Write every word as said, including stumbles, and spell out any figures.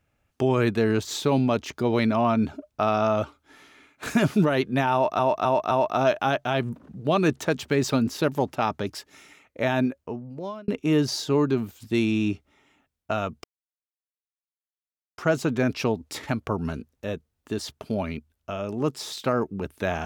Boy, there's so much going on uh, right now. I'll, I'll, I'll, I, I want to touch base on several topics, and one is sort of the uh, presidential temperament at this point. Uh, let's start with that.